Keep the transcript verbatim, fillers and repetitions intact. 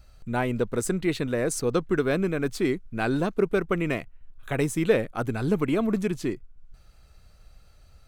நான் இந்த பிரசன்டேஷன்ல சொதப்பிடுவேன்னு நனைச்சு நல்லா பிரிப்பேர் பண்ணினேன், கடைசில அது நல்லபடியா முடிஞ்சிருச்சு.